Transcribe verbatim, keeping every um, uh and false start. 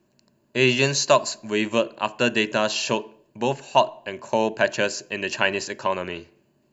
Asian stocks wavered after data showed both hot and cold patches in the Chinese economy